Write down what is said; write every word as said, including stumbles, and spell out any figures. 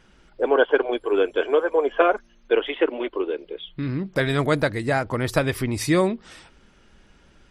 hemos de ser muy prudentes. No demonizar, pero sí ser muy prudentes. Uh-huh. Teniendo en cuenta que ya con esta definición